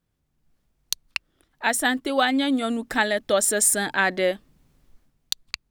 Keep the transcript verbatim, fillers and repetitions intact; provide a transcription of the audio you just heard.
Asantewa nye nyɔnu kalẽtɔ sesẽ aɖe.